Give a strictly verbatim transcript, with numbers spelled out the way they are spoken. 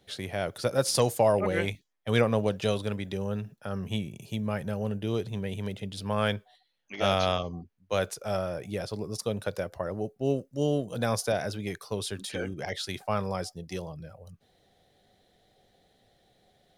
actually have because that, that's so far Okay. away, and we don't know what Joe's gonna be doing. Um, he he might not want to do it. He may he may change his mind. I got you. Um, but uh, yeah. So let, let's go ahead and cut that part. We'll we'll we'll announce that as we get closer Okay. to actually finalizing the deal on that one.